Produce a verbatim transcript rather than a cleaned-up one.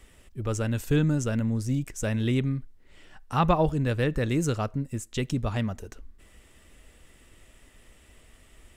Über seine Filme, seine Musik, sein Leben, aber auch in der Welt der Leseratten ist Jackie beheimatet.